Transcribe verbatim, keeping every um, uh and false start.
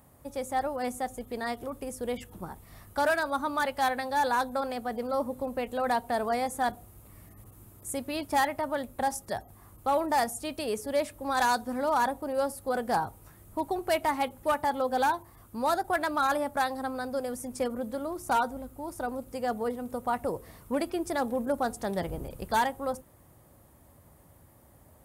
చేశారు వైఎస్ఆర్సీపీ నాయకులు T Suresh Kumar. Corona మహమ్మారి కారణంగా లాక్డౌన్ నేపథ్యంలో హుకుంపేటలో doctor YSRCP charitable trust founder T Suresh Kumar ఆధ్వర్యంలో అరకు నియోజకవర్గ హుకుంపేట హెడ్ క్వార్టర్ లో గల మోదకొండమ్మ ఆలయ ప్రాంగణం నందు నివసించే వృద్ధులు సాధులకు సమృద్ధిగా భోజనంతో పాటు ఉడికించిన గుడ్లు పంచడం జరిగింది. ఈ కార్యక్రమంలో